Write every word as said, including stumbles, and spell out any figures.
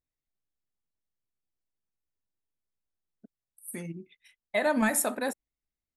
Sim. Era mais só para